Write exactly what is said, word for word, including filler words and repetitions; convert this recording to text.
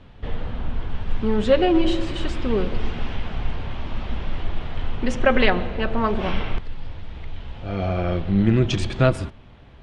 Неужели они еще существуют? Без проблем, я помогу вам. А, минут через пятнадцать.